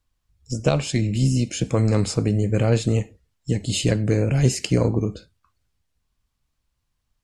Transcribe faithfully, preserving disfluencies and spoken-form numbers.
"Z dalszych wizji przypominam sobie niewyraźnie jakiś jakby rajski ogród."